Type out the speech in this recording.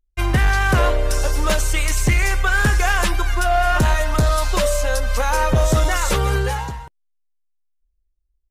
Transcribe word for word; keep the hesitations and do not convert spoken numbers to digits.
At masisipagan ko pa ay maubusan pa ako.